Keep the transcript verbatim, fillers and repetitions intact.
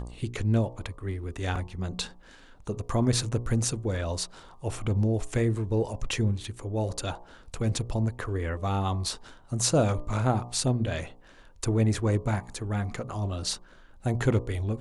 he could not but agree with the argument that the promise of the Prince of Wales offered a more favourable opportunity for Walter to enter upon the career of arms, and so, perhaps, some day, to win his way back to rank and honours than could have been looked